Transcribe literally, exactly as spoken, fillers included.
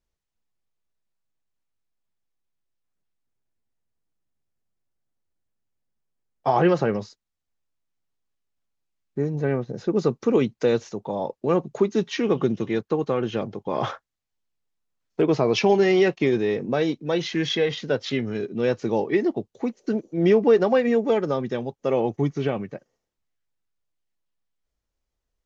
あ、あります、あります。全然ありますね。それこそプロ行ったやつとか、俺なんかこいつ中学の時やったことあるじゃんとか、それこそあの少年野球で毎、毎週試合してたチームのやつが、え、なんかこいつ見覚え、名前見覚えあるなみたいな思ったら、おこいつじゃんみたいな。